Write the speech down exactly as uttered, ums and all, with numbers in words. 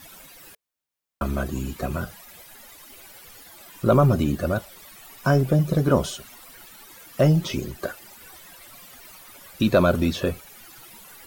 Mamma di Itamar. La mamma di Itamar ha il ventre grosso, è incinta. Itamar dice: